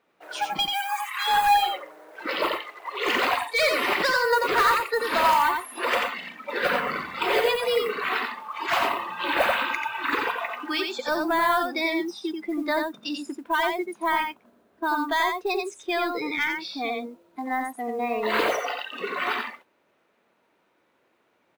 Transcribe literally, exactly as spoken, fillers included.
Which allowed them to conduct a surprise attack. Combatants killed in action, and that's their name.